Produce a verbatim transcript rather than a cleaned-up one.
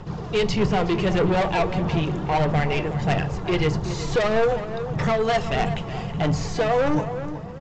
in Tucson because it will outcompete all of our native plants. It is so prolific and so